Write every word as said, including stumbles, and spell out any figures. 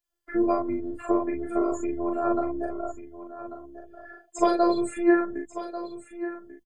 Pyramiden-förmige Veröffentlichung und Annahme. zweitausendvier, zweitausendvier